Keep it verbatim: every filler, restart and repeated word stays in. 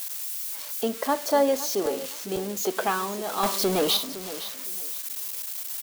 Inkata Yasui means the crown of the nation.